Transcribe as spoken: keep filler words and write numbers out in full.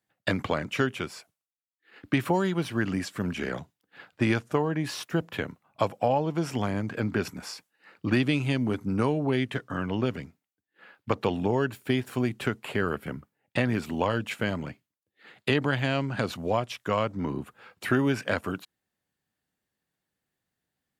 and plant churches. Before he was released from jail, the authorities stripped him of all of his land and business, leaving him with no way to earn a living. But the Lord faithfully took care of him and his large family. Abraham has watched God move through his efforts